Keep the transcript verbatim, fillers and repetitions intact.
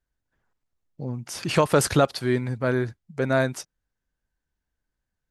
Und ich hoffe, es klappt für ihn, weil wenn ein